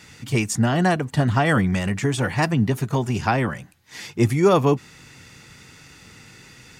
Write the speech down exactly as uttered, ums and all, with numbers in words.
indicates nine out of ten hiring managers are having difficulty hiring. If you have open